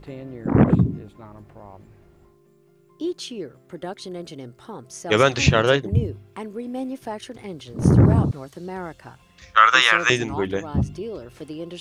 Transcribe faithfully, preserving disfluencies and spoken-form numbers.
ten years is not a problem. Each year, Production Engine and Pump sells new and remanufactured engines throughout North America. Dışarıda yerdeydim böyle.